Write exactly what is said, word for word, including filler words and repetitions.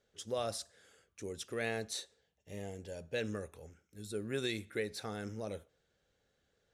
Lusk, George Grant, and uh, Ben Merkle. It was a really great time. A lot of